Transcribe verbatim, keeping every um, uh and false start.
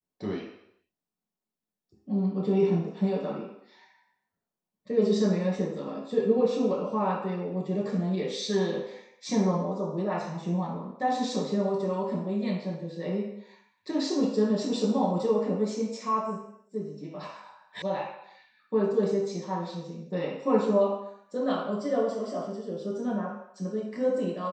对，嗯，我觉得也很很有道理。这个就是每个人选择吧。就如果是我的话，对，我觉得可能也是陷入了某种鬼打墙的循环中。但是首先，我觉得我可能会验证，就是哎，这个是不是真的，是不是梦？我觉得我可能会先掐自自己几把，或者做一些其他的事情。对，或者说真的，我记得我小我小时候就是有时候真的拿什么东西割自己刀，